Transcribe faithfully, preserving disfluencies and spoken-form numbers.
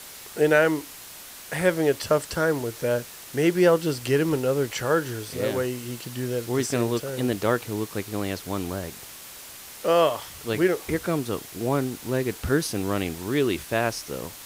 and I'm having a tough time with that. Maybe I'll just get him another charger so yeah. that way he can do that. Or he's going to look, time. in the dark, he'll look like he only has one leg. Oh. Like, we don't, here comes a one-legged person running really fast, though.